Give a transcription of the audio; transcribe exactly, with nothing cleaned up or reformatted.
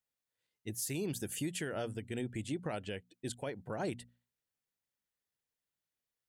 It seems the future of the G N U P G project is quite bright.